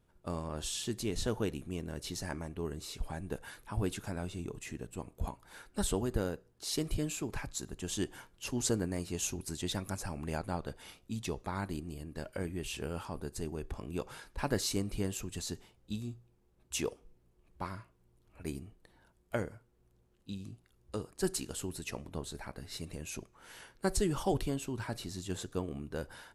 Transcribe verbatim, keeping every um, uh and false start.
呃世界社会里面呢，其实还蛮多人喜欢的，他会去看到一些有趣的状况。那所谓的先天数，它指的就是出生的那些数字，就像刚才我们聊到的一九八零年的二月十二号的这位朋友，他的先天数就是一九八零二一二，这几个数字全部都是他的先天数。那至于后天数，它其实就是跟我们的